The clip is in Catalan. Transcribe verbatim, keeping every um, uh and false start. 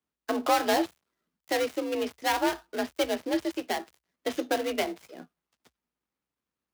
Amb cordes se li subministrava les seves necessitats de supervivència.